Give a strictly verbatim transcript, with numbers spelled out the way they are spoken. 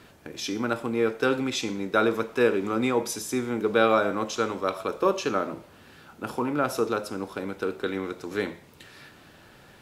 שאם אנחנו נהיה יותר גמישים, נדע לוותר, אם לא נהיה אובססיביים לגבי הרעיונות שלנו וההחלטות שלנו, אנחנו יכולים לעשות לעצמנו חיים יותר קלים וטובים.